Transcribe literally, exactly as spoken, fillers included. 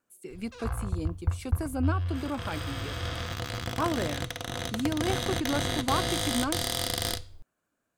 від пацієнтів, що це занадто дорога дієта. Але її легко підлаштувати під наш